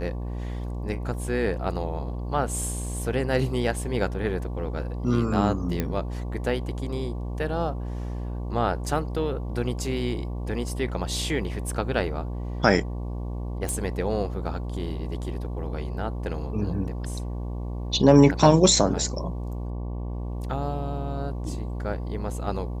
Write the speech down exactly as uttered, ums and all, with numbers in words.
。でかつあのまあそれなりに休みが取れるところがいいなっていう、まあ、具体的に言ったらまあちゃんと土日土日というかまあ週にふつかぐらいは休めてオンオフがはっきりできるところがいいなってのも思ってます。ちなみに看護師さんですか？あー違います。あの